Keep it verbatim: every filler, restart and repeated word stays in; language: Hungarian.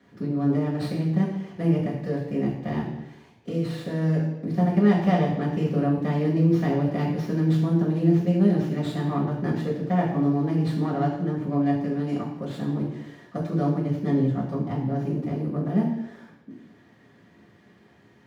úgymond elmesélte, rengeteg történettel. És uh, utána nekem el kellett már két óra után jönni, muszáj volt elköszönnöm, és mondtam, hogy én ezt még nagyon szívesen hallgatnám, sőt a telefonomon meg is marad, nem fogom letörölni akkor sem, hogy ha tudom, hogy ezt nem írhatom ebbe az interjúba bele.